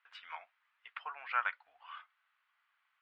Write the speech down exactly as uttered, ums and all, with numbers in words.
bâtiment et prolongea la cour.